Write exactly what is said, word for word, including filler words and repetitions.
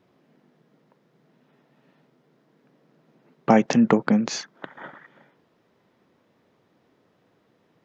Python tokens